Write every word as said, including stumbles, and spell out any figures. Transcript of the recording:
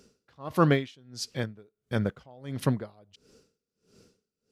confirmations and the, and the calling from God